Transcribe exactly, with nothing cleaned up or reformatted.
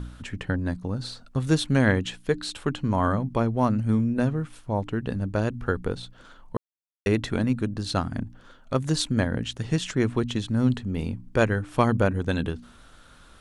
returned Nicholas, of this marriage fixed for tomorrow by one who never faltered in a bad purpose, or delayed to any good design, of this marriage, the history of which is known to me, better, far better than it is